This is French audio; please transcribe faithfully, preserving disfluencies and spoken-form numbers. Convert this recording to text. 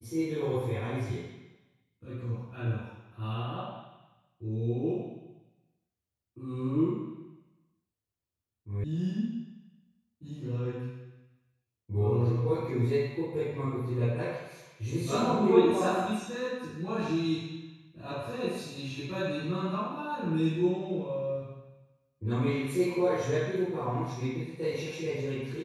Essayez de le refaire, allez-y. D'accord. Alors, A, O, E, Oui. I, Y. Bon, je crois que vous êtes complètement à côté de la plaque. Je vais Bah, vous surmonter le voyez, ça temps. freestyle. Moi, j'ai après, si j'ai pas des mains normales, mais bon, heu Non, mais vous savez quoi? Je vais appeler vos parents, je vais peut-être aller chercher la directrice.